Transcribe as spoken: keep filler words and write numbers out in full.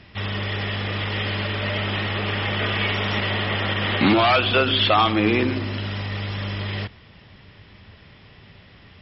मुअज़्ज़ज़ सामीन,